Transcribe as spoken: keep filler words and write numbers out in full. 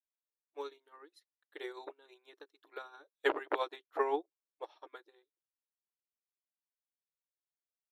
Molinari creó una viñeta titulada "Everybody Draw Muhammad A".